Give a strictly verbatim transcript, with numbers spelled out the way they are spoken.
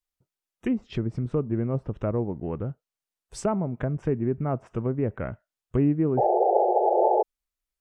тысяча восемьсот девяносто второго года, в самом конце девятнадцатого века, появилась